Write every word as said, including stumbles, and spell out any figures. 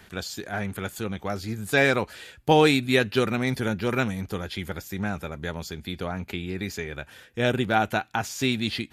a inflazione quasi zero, poi di aggiornamento in aggiornamento la cifra stimata, l'abbiamo sentito anche ieri sera, è arrivata a sedici